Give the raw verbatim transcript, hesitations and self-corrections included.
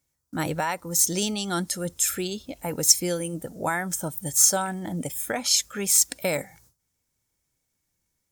My bag was leaning onto a tree. I was feeling the warmth of the sun and the fresh, crisp air.